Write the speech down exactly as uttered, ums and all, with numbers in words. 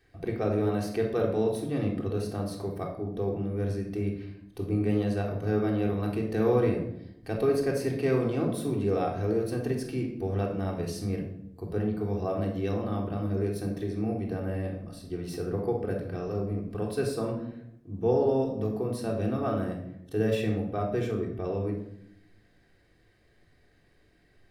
Napríklad Johannes Kepler bol odsúdený protestantskou fakultou univerzity v Tübingene za obhajovanie rovnakej teórie. Katolícka cirkev neodsúdila heliocentrický pohľad na vesmír. Kopernikovo hlavné dielo na obranu heliocentrizmu, vydané asi deväťdesiat rokov pred Galileovým procesom, bolo dokonca venované vtedajšiemu pápežovi Pavlovi